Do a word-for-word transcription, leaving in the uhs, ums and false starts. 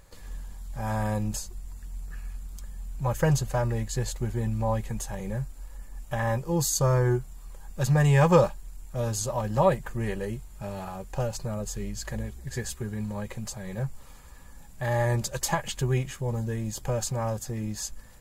and my friends and family exist within my container, and also as many other as I like, really, uh, personalities can exist within my container, and attached to each one of these personalities